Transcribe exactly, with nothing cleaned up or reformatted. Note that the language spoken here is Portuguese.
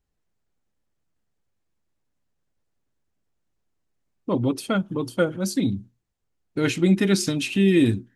Pô, boto fé, boto fé. Assim, eu acho bem interessante que.